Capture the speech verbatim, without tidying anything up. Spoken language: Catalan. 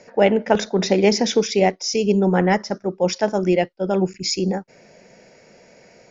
És freqüent que els consellers associats siguin nomenats a proposta del director de l'Oficina.